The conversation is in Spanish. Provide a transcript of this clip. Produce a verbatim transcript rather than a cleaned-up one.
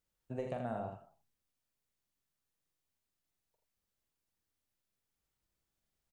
de Canadá.